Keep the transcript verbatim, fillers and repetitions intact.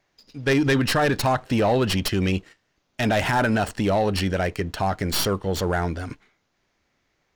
they they would try to talk theology to me, and I had enough theology that I could talk in circles around them.